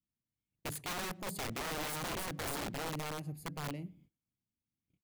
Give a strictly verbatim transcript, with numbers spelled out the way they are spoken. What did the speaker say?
इसके लिए आपको सेटिंग में जाना है। सेटिंग में जाना सबसे पहले,